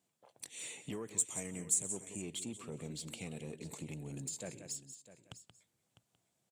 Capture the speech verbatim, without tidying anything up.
York has pioneered several PhD programs in Canada, including women's studies.